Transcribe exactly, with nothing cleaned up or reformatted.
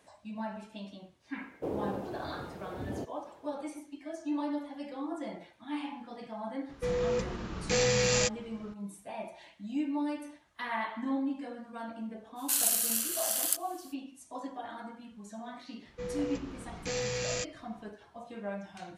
You might be thinking, hmm, why would I like to run on a spot? Well, this is because you might not have a garden. I haven't got a garden, so I'm going to use my living room instead. You might uh, normally go and run in the park, but again, you don't want to be spotted by other people, so actually do this activity at the comfort of your own home.